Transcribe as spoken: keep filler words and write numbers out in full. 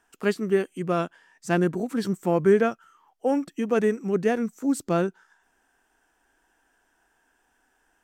sprechen wir über seine beruflichen Vorbilder und über den modernen Fußball